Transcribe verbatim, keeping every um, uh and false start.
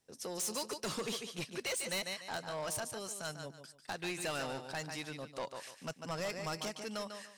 そう、すごく遠い逆ですね。あの、佐藤さんの軽井沢を感じるのと、ま、真逆の